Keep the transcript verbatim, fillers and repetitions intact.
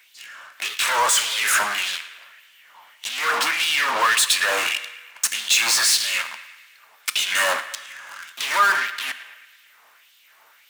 It tells when you find it. And Lord, give me your words today. In Jesus' name, amen. The word